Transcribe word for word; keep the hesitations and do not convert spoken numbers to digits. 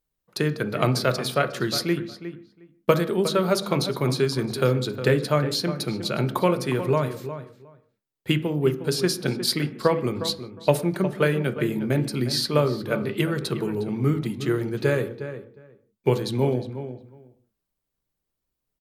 and unsatisfactory sleep, but it also has consequences in terms of daytime symptoms and quality of life. People with persistent sleep problems often complain of being mentally slowed and irritable or moody during the day. What is more,